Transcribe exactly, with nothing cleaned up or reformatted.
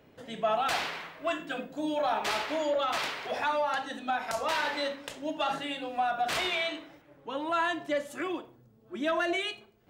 اختبارات وانتم كوره ما كوره وحوادث ما حوادث وبخيل وما بخيل. والله انت يا سعود ويا وليد